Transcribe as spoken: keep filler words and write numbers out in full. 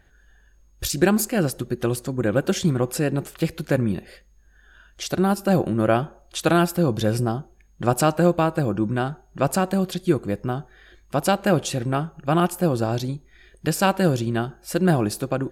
Příbramské zastupitelstvo bude v letošním roce jednat v těchto termínech: čtrnáctého února, čtrnáctého března, dvacátého pátého dubna, dvacátého třetího května, dvacátého června, dvanáctého září, desátého října, sedmého listopadu